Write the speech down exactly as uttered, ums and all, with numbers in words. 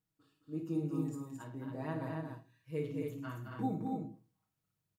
making things, and then Diana heard it, and boom, boom,